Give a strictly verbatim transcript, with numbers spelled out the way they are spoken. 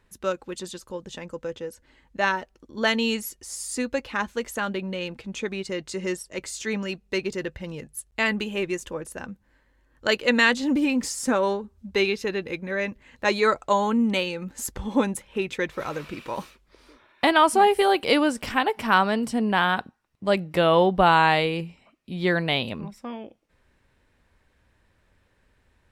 book, which is just called The Schenkel Butchers, that Lenny's super Catholic sounding name contributed to his extremely bigoted opinions and behaviors towards them. Like, imagine being so bigoted and ignorant that your own name spawns hatred for other people. And also, I feel like it was kind of common to not, like, go by your name. Also,